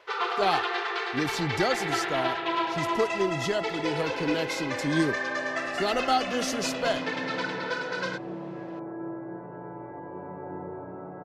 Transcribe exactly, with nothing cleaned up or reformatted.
Stop. And if she doesn't stop, she's putting in jeopardy her connection to you. It's not about disrespect.